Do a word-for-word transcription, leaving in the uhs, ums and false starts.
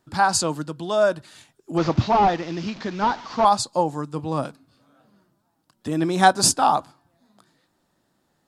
Passover, the blood was applied and he could not cross over the blood. The enemy had to stop.